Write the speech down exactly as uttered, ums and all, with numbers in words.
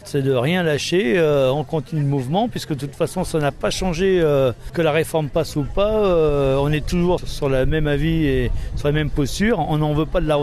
C'est de rien lâcher, euh, on continue le mouvement puisque de toute façon ça n'a pas changé, euh, que la réforme passe ou pas, euh, on est toujours sur la même avis et sur la même posture, on n'en veut pas de la